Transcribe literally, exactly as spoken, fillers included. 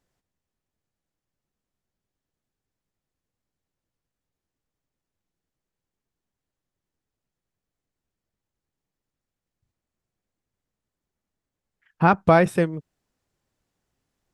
Rapaz, você